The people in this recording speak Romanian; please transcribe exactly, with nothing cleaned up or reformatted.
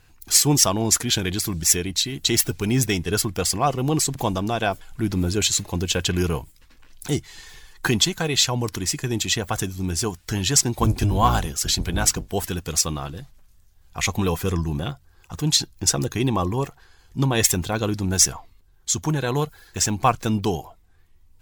sunt sau nu înscriși în registrul bisericii, cei stăpâniți de interesul personal rămân sub condamnarea lui Dumnezeu și sub conducerea celui rău. Ei, când cei care și-au mărturisit credincioșia față de Dumnezeu tânjesc în continuare să-și împlinească poftele personale, așa cum le oferă lumea, atunci înseamnă că inima lor nu mai este întreaga lui Dumnezeu. Supunerea lor că se împarte în două.